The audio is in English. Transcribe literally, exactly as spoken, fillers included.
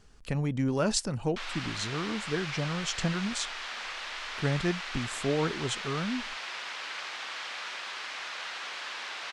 Can we do less than hope to deserve their generous tenderness, granted before it was earned?